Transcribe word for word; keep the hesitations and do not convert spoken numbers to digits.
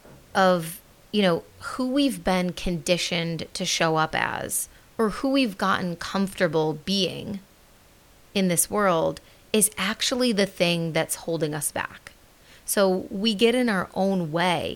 of, you know, who we've been conditioned to show up as, or who we've gotten comfortable being in this world, is actually the thing that's holding us back. So we get in our own way